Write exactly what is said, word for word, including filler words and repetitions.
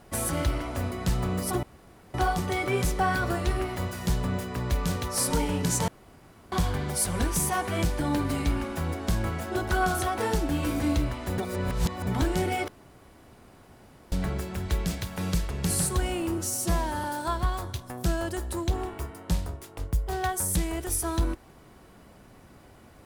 Son portée disparue, swing sur le sable étendu, nos corps à demi nus, brûlés. Swing Sahara, feu de tout, lassé de sang.